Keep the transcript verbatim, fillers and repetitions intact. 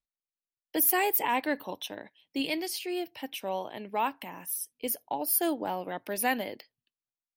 Besides agriculture, the industry of petrol and rock gas is also well represented.